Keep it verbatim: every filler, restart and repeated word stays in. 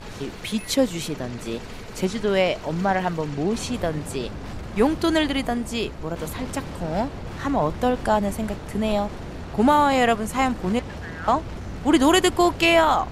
비춰주시던지 제주도에 엄마를 한번 모시던지 용돈을 드리던지 뭐라도 살짝쿵 하면 어떨까 하는 생각 드네요. 고마워요 여러분. 사연 보내주세요. 우리 노래 듣고 올게요.